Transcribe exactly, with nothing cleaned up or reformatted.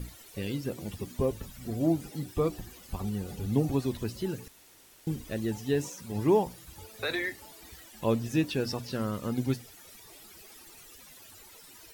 Aries, entre pop, groove, hip-hop, parmi de nombreux autres styles. Alias Yes, bonjour. Salut. Alors, on disait, tu as sorti un, un nouveau